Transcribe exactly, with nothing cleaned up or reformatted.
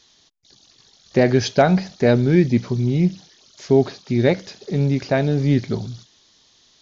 Der Gestank der Mülldeponie zog direkt in die kleine Siedlung.